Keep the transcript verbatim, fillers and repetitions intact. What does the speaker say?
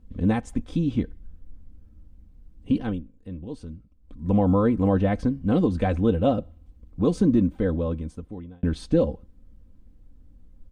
And that's the key here. He, I mean, and Wilson, Lamar Murray, Lamar Jackson, none of those guys lit it up. Wilson didn't fare well against the 49ers still.